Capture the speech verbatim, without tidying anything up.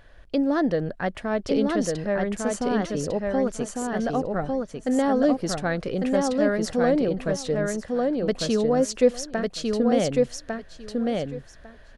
In London, I tried to in interest London, her in society or politics and the opera, politics and now and Luke is trying to interest her in colonial questions, but she always drifts back to men.